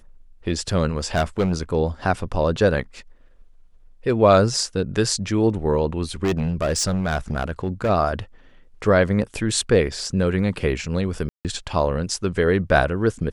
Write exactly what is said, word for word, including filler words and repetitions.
His tone was half whimsical, half apologetic. It was that this jeweled world was ridden by some mathematical god, driving it through space, noting occasionally with amused tolerance the very bad arithmetic